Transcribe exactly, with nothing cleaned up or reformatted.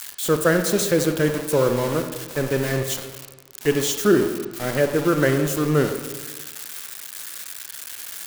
Sir Francis hesitated for a moment and then answered, "It is true, I had the remains removed."